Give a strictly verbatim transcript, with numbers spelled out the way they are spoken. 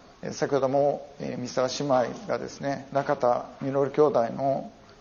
先ほども三沢姉妹がですね、中田実兄弟の